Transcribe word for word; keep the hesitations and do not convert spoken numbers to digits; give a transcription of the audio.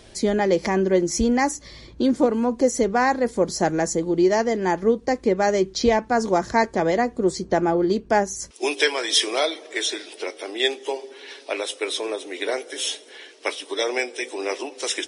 Alejandro Encinas informó que se va a reforzar la seguridad en la ruta que va de Chiapas, Oaxaca, Veracruz y Tamaulipas. Un tema adicional es el tratamiento a las personas migrantes, particularmente con las rutas que